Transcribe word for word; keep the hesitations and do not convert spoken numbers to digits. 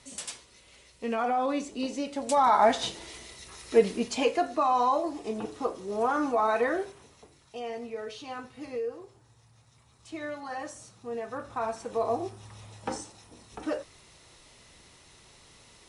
They're not always easy to wash, but if you take a bowl and you put warm water and your shampoo, tearless whenever possible, just put